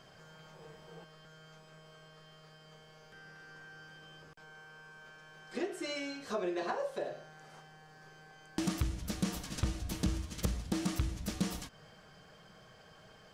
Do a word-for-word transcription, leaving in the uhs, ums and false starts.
Grüezi, kann man Ihnen helfen?